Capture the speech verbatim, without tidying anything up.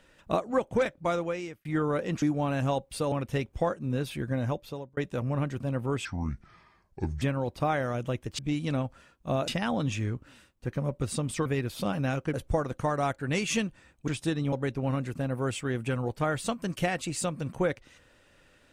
Uh, real quick, by the way, if you're uh, interested, you want to help, so want to take part in this, you're going to help celebrate the one hundredth anniversary of General Tire. I'd like to be, you know, uh, challenge you to come up with some sort of innovative sign. Now, as part of the Car Doctor Nation, we're interested in you celebrate the one hundredth anniversary of General Tire. Something catchy, something quick.